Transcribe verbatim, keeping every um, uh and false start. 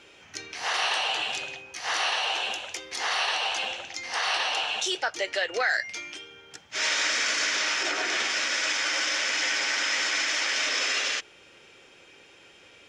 Keep up the good work.